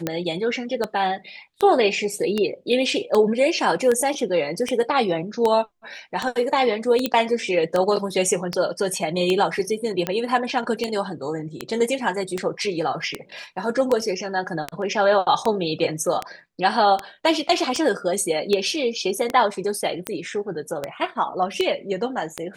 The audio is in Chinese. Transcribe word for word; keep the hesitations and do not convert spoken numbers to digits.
我们研究生这个班座位是随意，因为是我们人少，只有三十个人，就是个大圆桌。然后一个大圆桌一般就是德国同学喜欢坐坐前面，离老师最近的地方，因为他们上课真的有很多问题，真的经常在举手质疑老师。然后中国学生呢可能会稍微往后面一点坐，然后但是但是还是很和谐，也是谁先到谁就选一个自己舒服的座位，还好老师也也都蛮随和